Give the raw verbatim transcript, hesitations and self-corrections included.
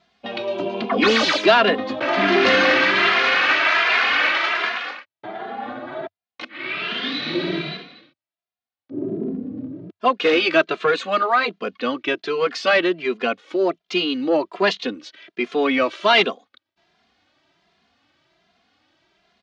You got it. Okay, you got the first one right, but don't get too excited. You've got fourteen more questions before your final.